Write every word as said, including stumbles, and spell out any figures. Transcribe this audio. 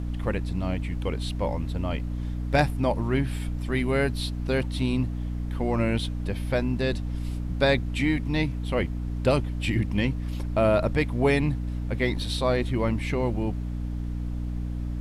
credit to Nige, you got it spot on tonight. Beth, not roof, three words, thirteen corners defended. Beg Dewdney, sorry, Doug Dewdney, uh, a big win against a side who I'm sure will